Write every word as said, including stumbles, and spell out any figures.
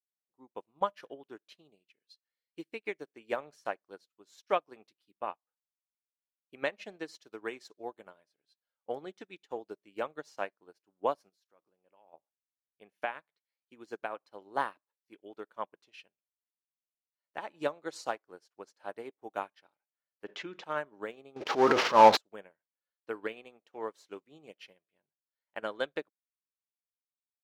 group of much older teenagers, he figured that the young cyclist was struggling to keep up. He mentioned this to the race organizers, only to be told that the younger cyclist wasn't struggling at all. In fact, he was about to lap the older competition. That younger cyclist was Tadej Pogačar, the two-time reigning Tour de France winner, the reigning Tour of Slovenia champion, an Olympic